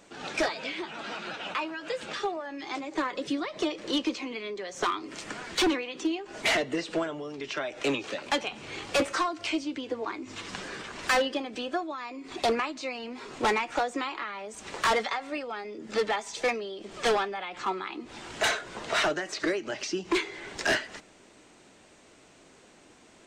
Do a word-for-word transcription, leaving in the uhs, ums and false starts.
Good. I wrote this poem, and I thought if you like it, you could turn it into a song. Can I read it to you? At this point, I'm willing to try anything. Okay. It's called Could You Be the One? Are you going to be the one in my dream when I close my eyes? Out of everyone, the best for me, the one that I call mine. Wow, that's great, Lexi. uh,